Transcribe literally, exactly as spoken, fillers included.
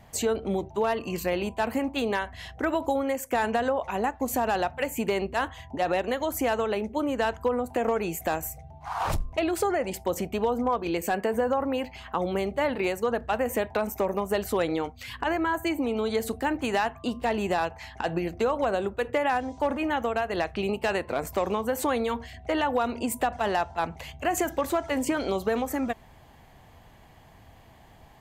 Mutual israelita-argentina provocó un escándalo al acusar a la presidenta de haber negociado la impunidad con los terroristas. El uso de dispositivos móviles antes de dormir aumenta el riesgo de padecer trastornos del sueño. Además, disminuye su cantidad y calidad, advirtió Guadalupe Terán, coordinadora de la Clínica de Trastornos de Sueño de la U A M Iztapalapa. Gracias por su atención. Nos vemos en